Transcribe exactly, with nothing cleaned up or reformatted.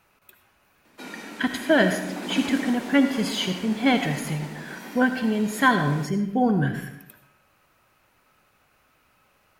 At first, she took an apprenticeship in hairdressing, working in salons in Bournemouth.